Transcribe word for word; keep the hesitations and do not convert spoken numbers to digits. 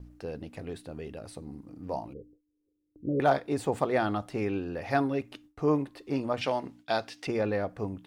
ni kan lyssna vidare som vanligt. Maila i så fall gärna till henrik punkt ingvarsson at telia punkt